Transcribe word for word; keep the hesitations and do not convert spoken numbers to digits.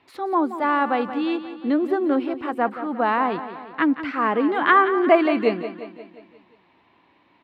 समाव जाबायदि नों जोंनो हेफाजाब होबाय, आं थारैनो आन्दायलायदों।